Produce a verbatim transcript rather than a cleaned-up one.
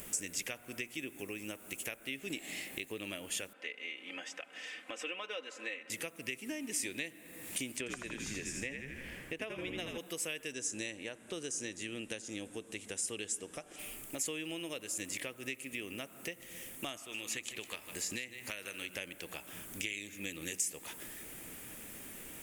自覚できる頃になってきたというふうにこの前おっしゃっていました。まあ、それまではですね、自覚できないんですよね。緊張してるしですね。で多分みんながほっとされてですね、やっとですね自分たちに起こってきたストレスとか、まあ、そういうものがですね自覚できるようになって、まあ、その咳とかですね、体の痛みとか原因不明の熱とか、